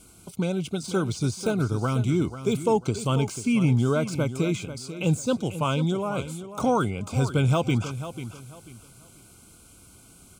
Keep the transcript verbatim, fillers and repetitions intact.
Management services centered around you. They focus on exceeding your expectations and simplifying your life. Corient has been helping